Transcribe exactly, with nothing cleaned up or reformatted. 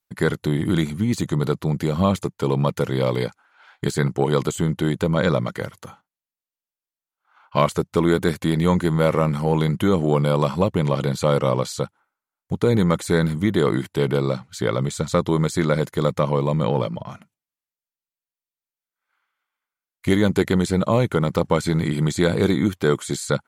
Kertyi yli viisikymmentä tuntia haastattelumateriaalia ja sen pohjalta syntyi tämä elämäkerta. Haastatteluja tehtiin jonkin verran Ollin työhuoneella Lapinlahden sairaalassa, mutta enimmäkseen videoyhteydellä siellä, missä satuimme sillä hetkellä tahoillamme olemaan. Kirjan tekemisen aikana tapasin ihmisiä eri yhteyksissä